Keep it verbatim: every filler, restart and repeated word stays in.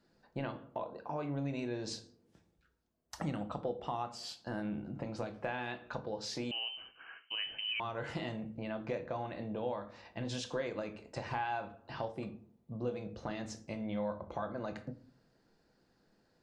You know, all, all you really need is, you know, a couple of pots and things like that, a couple of seeds, water, and, you know, get going indoor. And it's just great, like, to have healthy living plants in your apartment. Like,